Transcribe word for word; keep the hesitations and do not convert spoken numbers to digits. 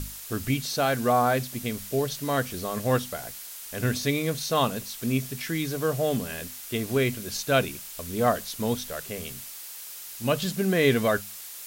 Her beachside rides became forced marches on horseback, and her singing of sonnets beneath the trees of her homeland gave way to the study of the arts most arcane. Much has been made of our